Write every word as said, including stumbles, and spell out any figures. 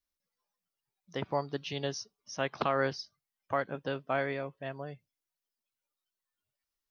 They form the genus "Cyclarus", part of the vireo family.